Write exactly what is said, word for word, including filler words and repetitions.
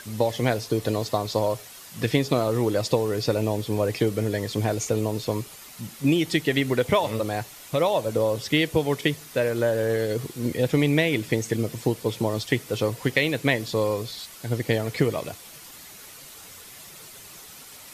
var som helst ute någonstans och har, det finns några roliga stories eller någon som var i klubben hur länge som helst eller någon som ni tycker vi borde prata mm. med, hör av er då. Skriv på vår Twitter eller jag tror min mail finns till och med på Fotbollsmorgons Twitter, så skicka in ett mail så kanske vi kan göra något kul av det.